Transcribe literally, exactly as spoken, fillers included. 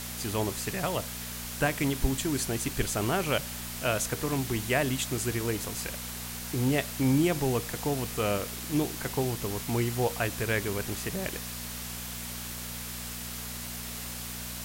сезонов сериала, так и не получилось найти персонажа, э, с которым бы я лично зарелейтился. У меня не было какого-то, ну, какого-то вот моего альтер-эго в этом сериале.